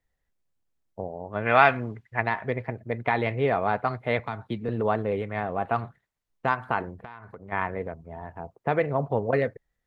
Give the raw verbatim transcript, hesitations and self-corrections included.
โอ้มันไม่ว่าคณะเป็นคณะเป็นการเรียนที่แบบว่าต้องใช้ความคิดล้วนๆเลยใช่ไหมครับแบบว่าต้องสร้างสรรค์สร้างผลงานอะไรแบบเนี้ยครับถ้าเป็นของผมก็จะ